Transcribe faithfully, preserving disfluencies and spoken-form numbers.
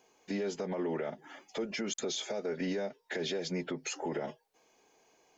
Dies de malura, tot just es fa de dia, que ja és nit obscura.